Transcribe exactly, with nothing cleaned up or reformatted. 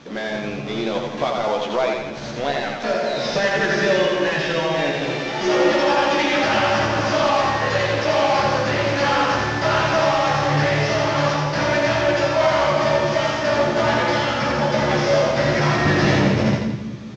Man, you know, fuck, I was right. Slam. Cypress Hill National Anthem.